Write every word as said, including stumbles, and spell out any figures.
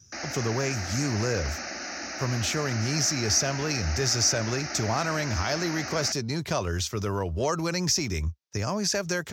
for the way you live. From ensuring easy assembly and disassembly to honoring highly requested new colors for their award-winning seating, they always have their